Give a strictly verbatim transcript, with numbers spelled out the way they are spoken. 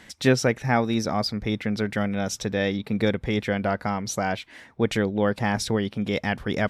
Just like how these awesome patrons are joining us today, you can go to patreon dot com slash Witcher Lorecast, where you can get ad-free episodes